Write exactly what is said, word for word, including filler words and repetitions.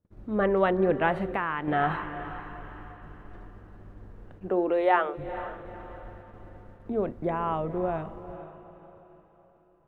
มันวันหยุดราชการนะดูหรือยังหยุดยาวด้วย